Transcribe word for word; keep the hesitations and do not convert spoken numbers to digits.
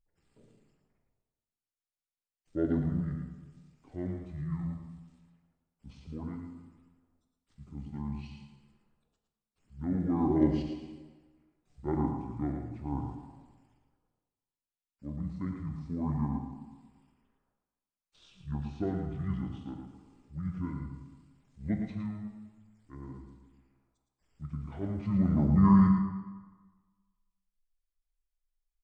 Father, we come to you this morning because there's nowhere else better to go and turn. Lord, we thank you for your, your Son, Jesus, that we can look to and we can come to when we're weary.